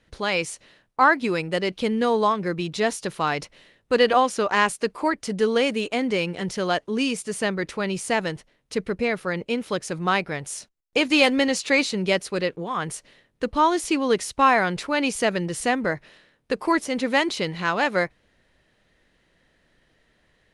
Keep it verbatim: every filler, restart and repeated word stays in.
place, arguing that it can no longer be justified, but it also asked the court to delay the ending until at least December twenty-seventh to prepare for an influx of migrants. If the administration gets what it wants, the policy will expire on the twenty-seventh of December. The court's intervention, however,